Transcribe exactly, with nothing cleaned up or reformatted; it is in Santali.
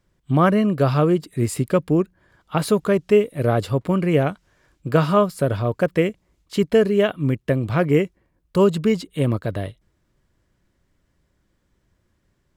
ᱢᱟᱨᱮᱱ ᱜᱟᱦᱟᱣᱤᱪ ᱨᱤᱥᱤ ᱠᱟᱯᱩᱨ ᱟᱥᱚᱠᱟᱭᱛᱮ ᱨᱟᱡᱽᱦᱚᱯᱚᱱ ᱨᱮᱭᱟᱜ ᱜᱟᱦᱟᱣ ᱥᱟᱨᱦᱟᱣ ᱠᱟᱛᱮ ᱪᱤᱛᱟᱹᱨ ᱨᱮᱭᱟᱜ ᱢᱤᱫᱴᱟᱝ ᱵᱷᱟᱜᱮ ᱛᱚᱡᱵᱤᱡ ᱮᱢ ᱟᱠᱟᱫᱟᱭ ᱾